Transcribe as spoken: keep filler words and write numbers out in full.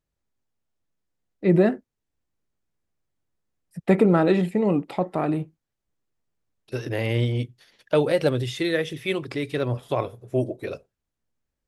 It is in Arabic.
ايه ده؟ تتاكل مع العيش الفين ولا بتحط عليه؟ يعني اوقات لما تشتري العيش الفينو بتلاقيه كده محطوط على فوقه كده.